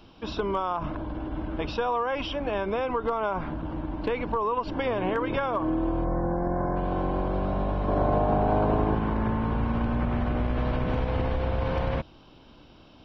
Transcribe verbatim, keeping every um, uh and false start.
Do some uh, acceleration, and then we're going to take it for a little spin. Here we go.